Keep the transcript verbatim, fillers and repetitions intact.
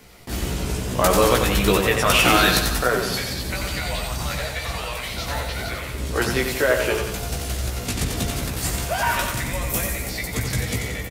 Oh, I love when the eagle hits on time. Where's the extraction?